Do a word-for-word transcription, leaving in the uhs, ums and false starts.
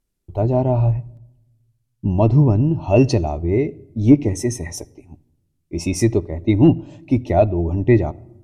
होता जा रहा है। मधुवन हल चलावे ये कैसे सह सकती हूँ। इसी से तो कहती हूँ कि क्या दो घंटे जाग